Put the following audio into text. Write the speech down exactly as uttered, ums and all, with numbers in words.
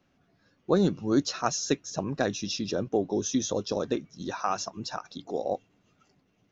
委員會察悉審計署署長報告書所載的以下審查結果